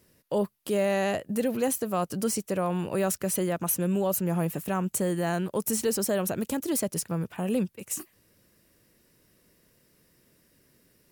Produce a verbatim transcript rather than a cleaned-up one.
Och eh, det roligaste var att då sitter de och jag ska säga massor med mål som jag har inför framtiden. Och till slut så säger de så här, men kan inte du säga att du ska vara med i Paralympics?